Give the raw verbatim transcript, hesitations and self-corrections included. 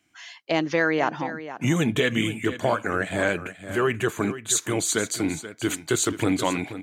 and very at home. You and Debbie, your partner, had very different skill sets and dif- disciplines on